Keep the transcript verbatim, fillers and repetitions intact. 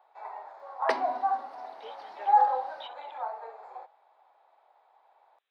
Песня дорогого учителя.